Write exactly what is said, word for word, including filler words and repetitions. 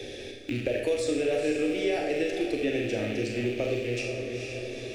Il percorso della ferrovia è del tutto pianeggiante, sviluppato principalmente